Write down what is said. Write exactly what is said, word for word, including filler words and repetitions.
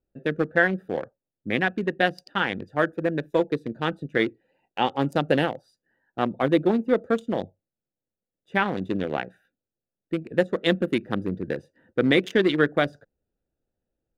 that they're preparing for. May not be the best time. It's hard for them to focus and concentrate uh, on something else. Um, are they going through a personal challenge in their life? I think that's where empathy comes into this. But make sure that you request